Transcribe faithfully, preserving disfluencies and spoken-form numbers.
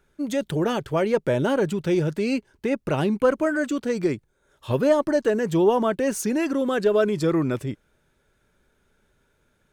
જે થોડા અઠવાડિયા પહેલાં રજૂ થઈ હતી તે પ્રાઈમ પર પણ રજૂ થઈ ગઈ! હવે આપણે તેને જોવા માટે સિનેગૃહમાં જવાની જરૂર નથી!